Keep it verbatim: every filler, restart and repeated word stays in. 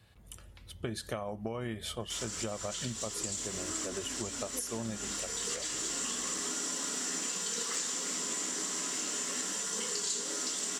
Space Cowboy sorseggiava impazientemente le sue tazzone di caffè.